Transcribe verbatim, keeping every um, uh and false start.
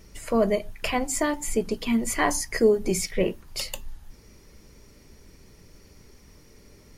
for the Kansas City, Kansas School District.